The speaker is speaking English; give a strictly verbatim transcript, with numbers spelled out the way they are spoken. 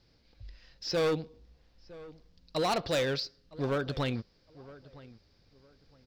So, so a lot of players revert to playing. Revert to playing. Revert to playing.